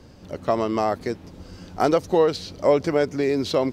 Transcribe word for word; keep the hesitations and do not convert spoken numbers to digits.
a common market, and of course, ultimately in some